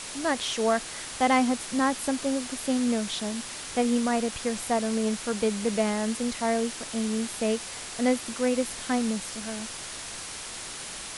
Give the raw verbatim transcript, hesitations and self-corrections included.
not sure that I had not something of the same notion, that he might appear suddenly and forbid the banns entirely for Amy's sake and as the greatest kindness to her.